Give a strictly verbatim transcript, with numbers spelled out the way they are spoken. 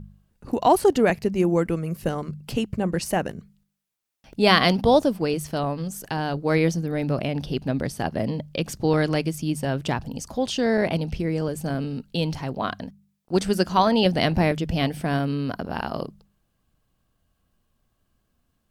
who also directed the award-winning film Cape Number Seven. Yeah, and both of Wei's films, uh, Warriors of the Rainbow and Cape Number Seven, explore legacies of Japanese culture and imperialism in Taiwan, which was a colony of the Empire of Japan from about